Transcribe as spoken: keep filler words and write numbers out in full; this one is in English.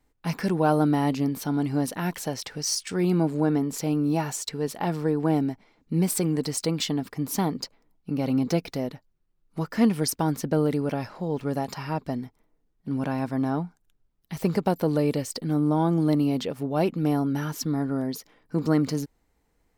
I could well imagine someone who has access to a stream of women saying yes to his every whim, missing the distinction of consent, and getting addicted. What kind of responsibility would I hold were that to happen? And would I ever know? I think about the latest in a long lineage of white male mass murderers who blamed his